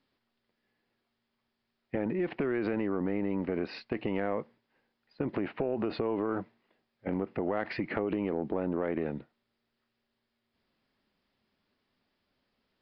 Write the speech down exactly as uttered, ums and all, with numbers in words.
And if there is any remaining that is sticking out, simply fold this over, and with the waxy coating, it will blend right in.